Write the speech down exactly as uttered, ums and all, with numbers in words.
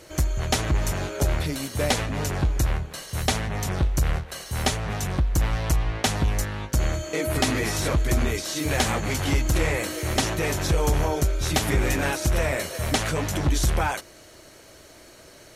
Pay you back, man. Infamous up in this, you know how we get down. Is that your hoe? She feeling our style. We come through the spot.